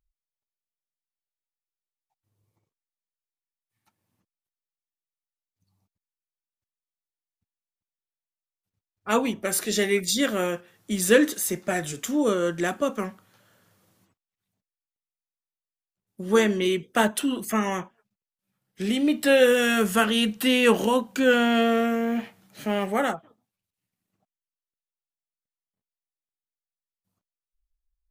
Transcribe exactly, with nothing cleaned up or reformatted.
Ah oui, parce que j'allais dire, euh, Iselt, c'est pas du tout euh, de la pop, hein. Ouais, mais pas tout. Enfin, limite euh, variété rock. euh, Enfin, voilà.